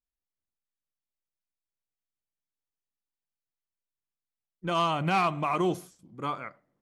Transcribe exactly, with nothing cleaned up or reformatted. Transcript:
آه نعم، معروف، رائع.